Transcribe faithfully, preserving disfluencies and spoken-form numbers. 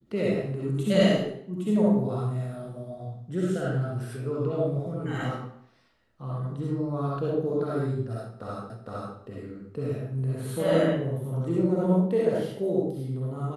で、で、うちの、えうちの子はね、あの、じゅっさいなんですけど、どうも本え、人が、はい。あの、自分は特攻隊員だったって言って、で、それえもその自分が乗ってた飛行機の名